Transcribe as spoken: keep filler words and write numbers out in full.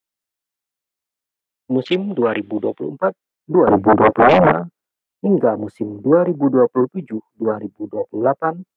musim dua ribu dua puluh empat dua ribu dua puluh lima hingga musim dua ribu dua puluh tujuh dua ribu dua puluh delapan